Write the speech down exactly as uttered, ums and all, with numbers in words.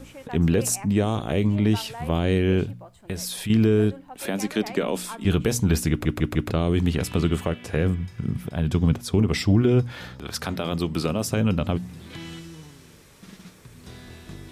im letzten Jahr eigentlich, weil es viele Fernsehkritiker auf ihre Bestenliste gibt. Da habe ich mich erstmal so gefragt, hä, eine Dokumentation über Schule, was kann daran so besonders sein? Und dann habe ich